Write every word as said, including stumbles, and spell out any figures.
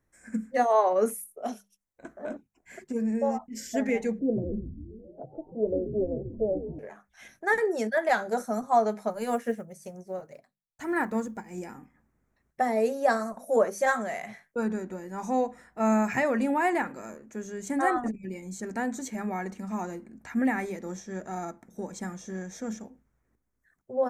笑死！就是识别就不雷。避雷避雷，确实啊。那你那两个很好的朋友是什么星座的呀？他们俩都是白羊。白羊，火象哎。对对对，然后呃还有另外两个，就是现在没怎么联系了，但是之前玩的挺好的，他们俩也都是呃火象，是射手。